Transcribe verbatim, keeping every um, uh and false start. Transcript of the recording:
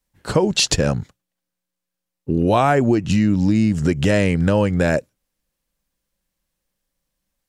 coached him, why would you leave the game knowing that